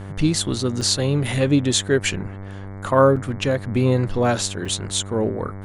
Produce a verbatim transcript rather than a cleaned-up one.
The piece was of the same heavy description, carved with Jacobean pilasters and scrollwork.